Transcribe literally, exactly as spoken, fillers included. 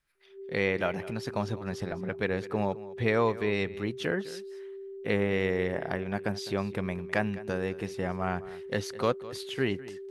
Eh, la verdad es que no sé cómo se pronuncia el nombre, pero es como P O V Bridgers. Eh, hay una canción que me encanta de que se llama Scott Street.